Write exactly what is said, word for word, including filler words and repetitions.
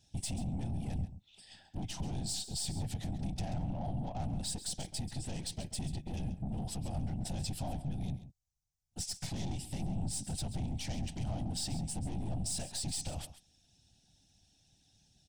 eighteen million, which was significantly down on what analysts expected, because they expected uh, north of one hundred thirty-five million. There's clearly things that are being changed behind the scenes, the really unsexy stuff.